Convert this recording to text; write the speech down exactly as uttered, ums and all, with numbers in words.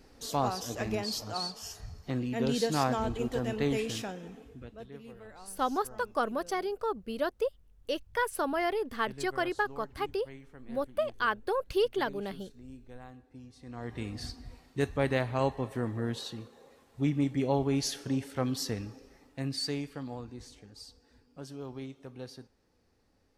us against us, and lead us not into temptation, but deliver us. समस्त कर्मचारीଙ୍କ ବିରତି एका समयरे धार्य करिबा कथाटी मोते आदौ ठीक लागु नाही। That by the help of your mercy we may be always free from sin and safe from all distress as we await the blessed